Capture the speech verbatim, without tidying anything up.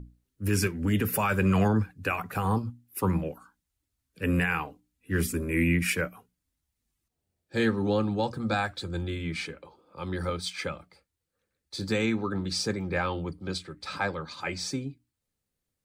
Visit we defy the norm dot com for more. And now, here's the New You Show. Hey everyone, welcome back to the New You Show. I'm your host, Chuck. Today we're going to be sitting down with Mister Tyler Heise.